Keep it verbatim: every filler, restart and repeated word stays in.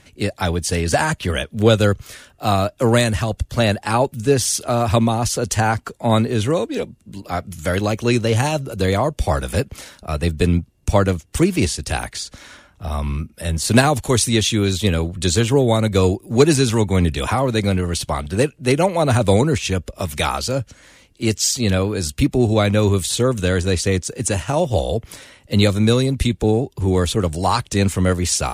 I would say, is accurate. Whether uh, Iran helped plan out this uh, Hamas attack on Israel, you know, uh, very likely they have. They are part of it. Uh, they've been part of previous attacks. Um, and so now, of course, the issue is, you know, does Israel want to go? What is Israel going to do? How are they going to respond? Do they, they don't want to have ownership of Gaza. It's, you know, as people who I know who have served there, as they say, it's it's a hellhole. And you have a million people who are sort of locked in from every side.